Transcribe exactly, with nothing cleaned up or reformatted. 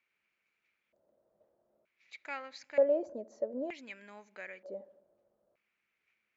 чкаловская лестница в нижнем новгороде